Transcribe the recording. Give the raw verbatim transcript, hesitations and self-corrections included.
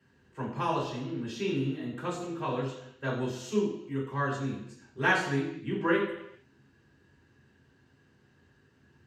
from polishing, machining, and custom colors that will suit your car's needs. Lastly, you brake,